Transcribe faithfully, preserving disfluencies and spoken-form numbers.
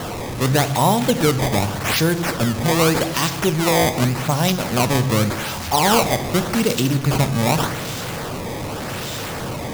is that all the good stuff, shirts and pillows, Activeroll, and fine leather goods, all at fifty to eighty percent less